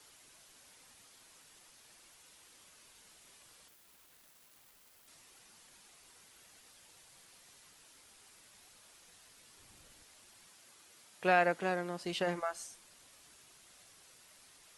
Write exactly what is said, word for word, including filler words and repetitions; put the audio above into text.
Claro, claro, no, sí, ya es más.